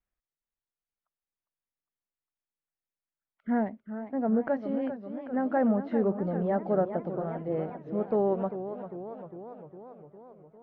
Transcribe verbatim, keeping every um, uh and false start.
はい。なんか昔、何回も中国の都だったとこなんで、相当、ま、